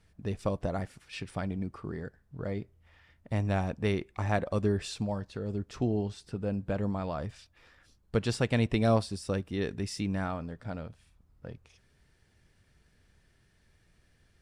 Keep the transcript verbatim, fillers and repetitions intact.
they felt that I f- should find a new career, right? And that they I had other smarts or other tools to then better my life. But just like anything else, it's like yeah, they see now and they're kind of like